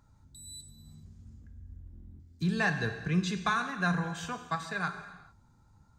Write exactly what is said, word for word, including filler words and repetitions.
Il L E D principale dal rosso passerà